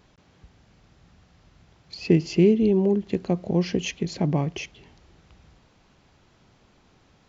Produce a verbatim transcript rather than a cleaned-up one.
все серии мультика кошечки собачки